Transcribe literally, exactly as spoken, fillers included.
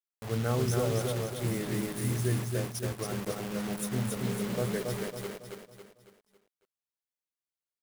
ngo nawe uzabasha kwirebera ibyiza bitatse u Rwanda mu matsinda mpuzambaga.